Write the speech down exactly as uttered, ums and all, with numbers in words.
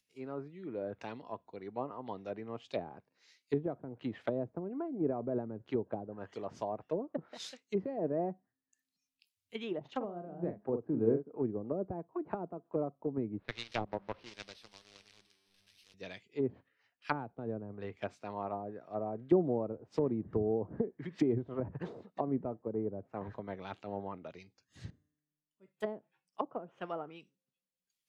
én az gyűlöltem akkoriban a mandarinos teát. És gyakran ki is fejeztem, hogy mennyire a belement kiokádom ettől a szartól, és erre egy éles csavarral. Jackpot szülők úgy gondolták, hogy hát akkor, akkor mégiscsak inkább abba kéne becsomagolni, hogy a gyerek. És hát nagyon emlékeztem arra, arra a gyomor szorító ütésre, amit akkor éreztem, amikor megláttam a mandarint. Hogy te akarsz-e valami